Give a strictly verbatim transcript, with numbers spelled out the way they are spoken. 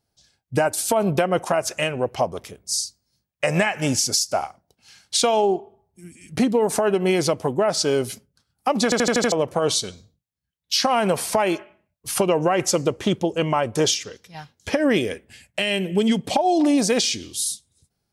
that fund Democrats and Republicans. And that needs to stop. So people refer to me as a progressive. I'm just, just, just a person trying to fight for the rights of the people in my district, yeah. period. And when you poll these issues,